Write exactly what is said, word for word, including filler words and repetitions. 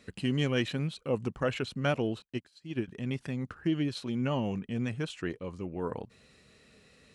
Accumulations of the precious metals exceeded anything previously known in the history of the world.